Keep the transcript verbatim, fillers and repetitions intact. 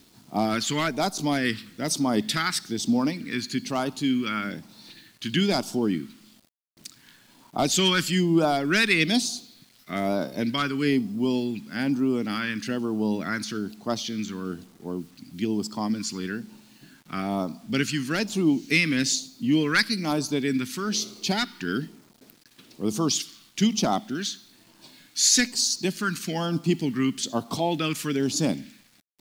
Uh, so I, that's my that's my task this morning, is to try to uh, to do that for you. Uh, so if you uh, read Amos, uh, and by the way, will Andrew and I and Trevor will answer questions or or deal with comments later. Uh, but if you've read through Amos, you will recognize that in the first chapter, or the first two chapters, six different foreign people groups are called out for their sin.